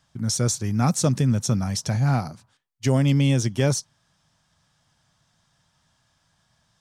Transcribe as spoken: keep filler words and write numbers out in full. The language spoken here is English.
necessity, not something that's a nice to have. Joining me as a guest